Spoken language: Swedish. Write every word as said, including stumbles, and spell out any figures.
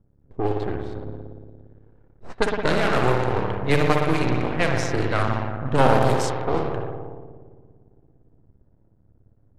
tvåtusen. Stötta gärna vår podd genom att gå in på hemsidan Dagens podd.